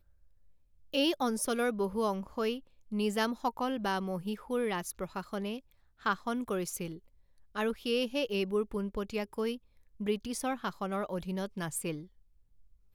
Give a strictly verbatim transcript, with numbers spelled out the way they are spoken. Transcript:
এই অঞ্চলৰ বহু অংশই নিজামসকল বা মহীশূৰ ৰাজপ্ৰশাসনে শাসন কৰিছিল আৰু সেয়েহে এইবোৰ পোনপটীয়াকৈ ব্ৰিটিছৰ শাসনৰ অধীনত নাছিল।